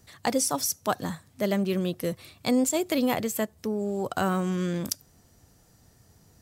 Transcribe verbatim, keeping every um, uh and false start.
ada soft spot lah dalam diri mereka. And saya teringat ada satu um,